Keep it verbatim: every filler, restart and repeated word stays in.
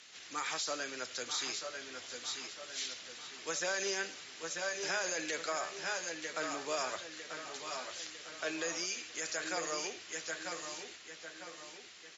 ما حصل من التقصير. وثانيا هذا اللقاء هذا اللقاء المبارك الذي يتكرر يتكرر يتكرر